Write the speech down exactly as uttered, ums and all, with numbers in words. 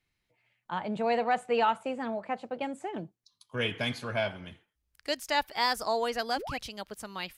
Uh, enjoy the rest of the off season, and we'll catch up again soon. Great. Thanks for having me. Good stuff, as always. I love catching up with some of my